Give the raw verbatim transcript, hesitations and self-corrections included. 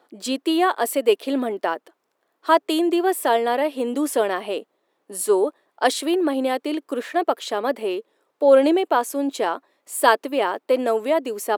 जितिया असे देखील म्हणतात, हा तीन दिवस चालणारा हिंदू सण आहे, जो अश्विन महिन्यातील कृष्ण पक्षामध्ये पौर्णिमेपासूनच्या सातव्या ते नवव्या दिवसापर्यंत